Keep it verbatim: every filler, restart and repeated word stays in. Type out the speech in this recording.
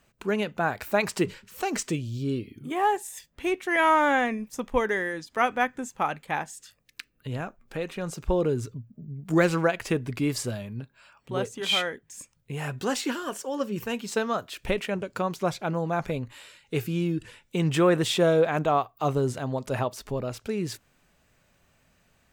Bring it back. Thanks to thanks to you. Yes, Patreon supporters brought back this podcast. Yeah, Patreon supporters resurrected the Goof Zone. Bless which, your hearts. Yeah, bless your hearts, all of you. Thank you so much. Patreon.com slash animal mapping. If you enjoy the show and our others and want to help support us, please